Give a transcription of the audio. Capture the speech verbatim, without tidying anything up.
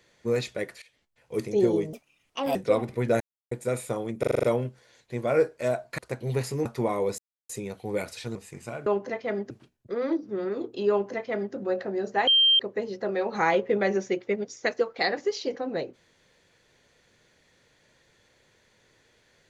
nos aspectos. oitenta e oito. Sim. É muito... Logo depois da privatização. Então, tem várias... É, tá conversando atual, assim, a conversa, achando assim, sabe? Outra que é muito... Uhum. E outra que é muito boa é Caminhos da... que eu perdi também o hype, mas eu sei que fez muito sucesso e eu quero assistir também.